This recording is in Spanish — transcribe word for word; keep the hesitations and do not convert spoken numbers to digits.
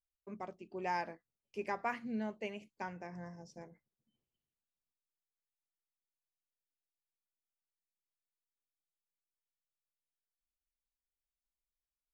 en particular que capaz no tenés tantas ganas de hacer?